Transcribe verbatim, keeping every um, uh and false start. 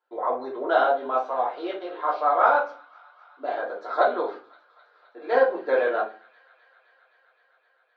يعوضونها بمساحيق الحشرات؟ ما هذا التخلف؟ لا بد لنا